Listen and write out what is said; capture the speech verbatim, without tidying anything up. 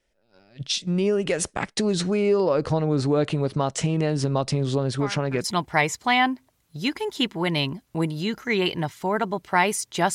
nearly gets back to his wheel. O'Connor was working with Martinez, and Martinez was on his wheel trying to get... Personal price plan? You can keep winning when you create an affordable price just